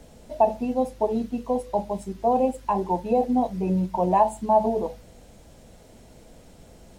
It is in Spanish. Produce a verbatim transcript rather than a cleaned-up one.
Partidos políticos opositores al gobierno de Nicolás Maduro.